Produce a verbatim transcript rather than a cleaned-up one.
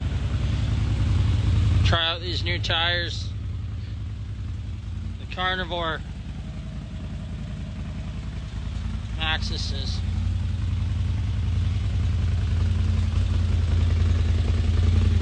Try out these new tires. The Carnivore Maxxis.